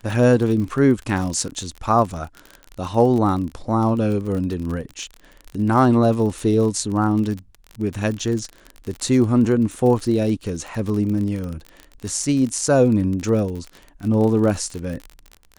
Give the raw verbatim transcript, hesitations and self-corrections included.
The herd of improved cows such as Parva, the whole land ploughed over and enriched, the nine level fields surrounded with hedges, the two hundred forty acres heavily manured, the seeds sown in drills, and all the rest of it.